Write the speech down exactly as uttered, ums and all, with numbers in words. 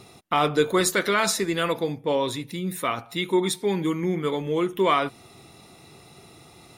Ad questa classe di nanocompositi, infatti, corrisponde un numero molto alto